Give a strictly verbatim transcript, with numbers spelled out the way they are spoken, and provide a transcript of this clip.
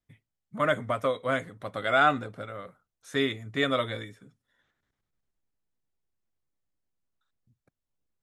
Bueno, es un pato, bueno, es un pato grande, pero sí, entiendo lo que dices.